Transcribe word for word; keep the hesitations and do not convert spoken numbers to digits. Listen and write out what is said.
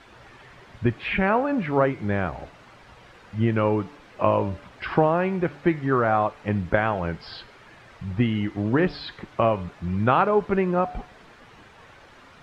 The challenge right now, you know, of trying to figure out and balance the risk of not opening up